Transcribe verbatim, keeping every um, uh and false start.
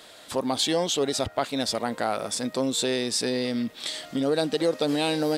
formación sobre esas páginas arrancadas. Entonces, eh, mi novela anterior terminaba en el noventa